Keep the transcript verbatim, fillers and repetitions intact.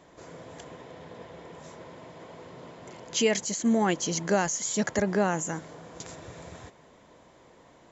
черти смойтесь газ сектор газа